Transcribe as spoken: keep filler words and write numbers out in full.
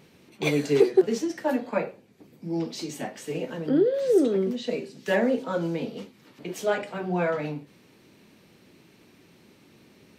We do. This is kind of quite raunchy sexy. I mean, mm. just, I'm going to show you. It's very un-me. It's like I'm wearing